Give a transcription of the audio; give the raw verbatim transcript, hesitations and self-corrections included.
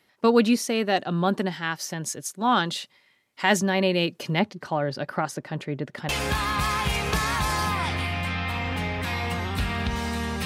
But would you say that a month and a half since its launch, has nine eight eight connected callers across the country to the kind of...